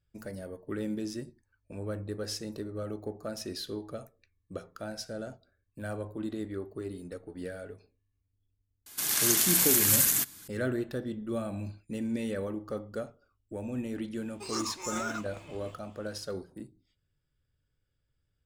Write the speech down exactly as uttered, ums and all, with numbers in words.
nkanya abakulembeze omubadde ba ssentebe ba local council esooka bakkansala n'abakulira ebyokwerinda ku byalo. Olukiiko luno era lwetabiddwamu ne Mmeeya wa Lukagga wamu ne Regional Police Commander owa Kampala South